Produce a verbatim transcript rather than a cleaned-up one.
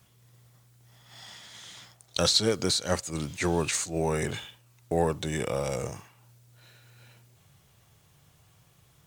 I said this after the George Floyd or the uh,